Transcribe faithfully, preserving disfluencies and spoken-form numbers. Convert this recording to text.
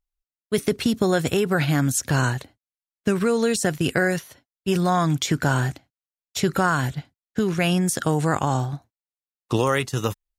with the people of Abraham's God. The rulers of the earth belong to God, to God who reigns over all. Glory to the